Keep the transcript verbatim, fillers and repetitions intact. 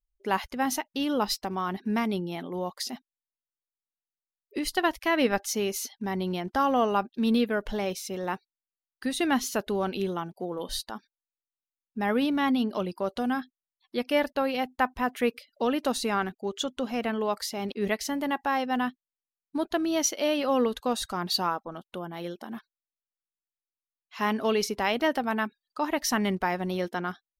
lähtevänsä illastamaan Manningien luokse. Ystävät kävivät siis Manningien talolla Miniver Placella kysymässä tuon illan kulusta. Marie Manning oli kotona ja kertoi, että Patrick oli tosiaan kutsuttu heidän luokseen yhdeksäntenä päivänä, mutta mies ei ollut koskaan saapunut tuona iltana. Hän oli sitä edeltävänä kahdeksannen päivän iltana